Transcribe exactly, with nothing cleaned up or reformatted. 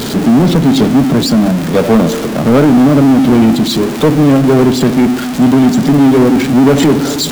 Не хотите, быть профессиональным. Я понял, что да. Говорю, не надо мне твои эти все. Тот мне говорит всякие небылицы, ты мне говоришь. И вообще